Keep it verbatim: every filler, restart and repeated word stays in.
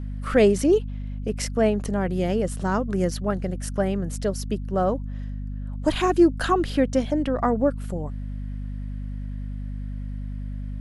"Crazy?" exclaimed Thénardier, as loudly as one can exclaim and still speak low. "What have you come here to hinder our work for?"